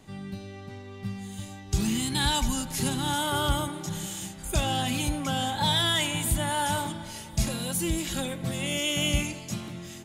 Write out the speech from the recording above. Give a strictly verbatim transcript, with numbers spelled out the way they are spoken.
When I would come crying my eyes out 'cause he hurt me.